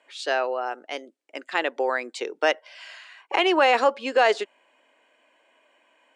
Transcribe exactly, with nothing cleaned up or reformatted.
So, um, and, and kind of boring too. But anyway, I hope you guys are